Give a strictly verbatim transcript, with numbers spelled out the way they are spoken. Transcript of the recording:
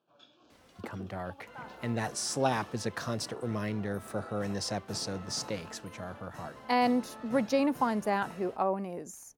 become dark. And that slap is a constant reminder for her in this episode, the stakes, which are her heart. And Regina finds out who Owen is